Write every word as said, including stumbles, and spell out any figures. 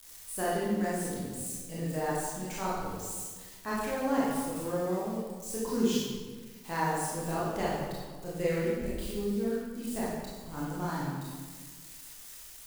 sudden residence in a vast metropolis, after a life of rural seclusion, has without doubt a very peculiar effect on the mind.